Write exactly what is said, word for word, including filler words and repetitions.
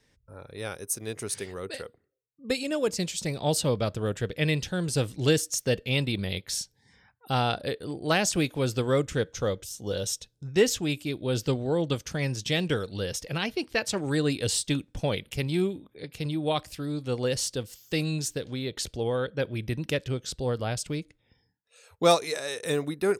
uh, yeah, it's an interesting road but, trip. But you know what's interesting also about the road trip, and in terms of lists that Andy makes, uh, last week was the road trip tropes list. This week it was the world of transgender list, and I think that's a really astute point. Can you can you walk through the list of things that we explore that we didn't get to explore last week? Well, yeah, and we don't